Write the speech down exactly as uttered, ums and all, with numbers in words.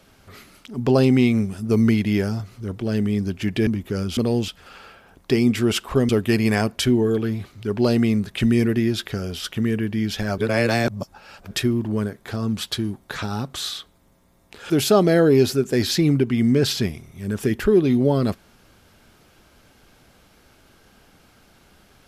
blaming the media. They're blaming the judiciary because criminals, dangerous criminals are getting out too early. They're blaming the communities because communities have an attitude when it comes to cops. There's some areas that they seem to be missing, and if they truly want to